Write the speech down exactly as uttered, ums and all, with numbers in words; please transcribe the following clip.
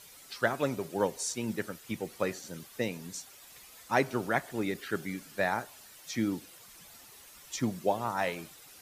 traveling the world, seeing different people, places, and things, I directly attribute that to, to why